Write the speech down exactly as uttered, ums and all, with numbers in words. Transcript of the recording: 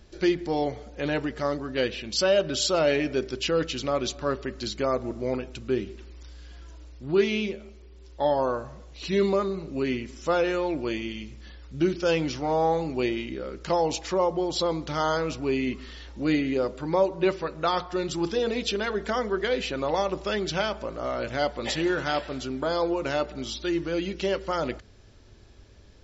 people in every congregation. Sad to say that the church is not as perfect as God would want it to be. We are human. We fail. We do things wrong. We uh, cause trouble sometimes. We we uh, promote different doctrines within each and every congregation. A lot of things happen. Uh, it happens here, happens in Brownwood, happens in Steveville. You can't find a